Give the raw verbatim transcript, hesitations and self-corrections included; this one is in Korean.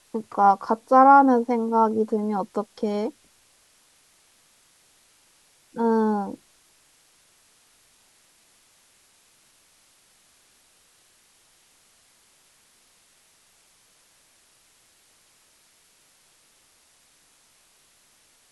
그러니까 가짜라는 생각이 들면 어떡해? 응,